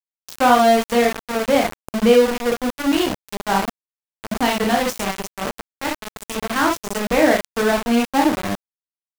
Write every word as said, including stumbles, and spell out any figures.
scholars there for this, and they will be looking for me. I climbed another staircase, see the houses and barracks directly in front of her.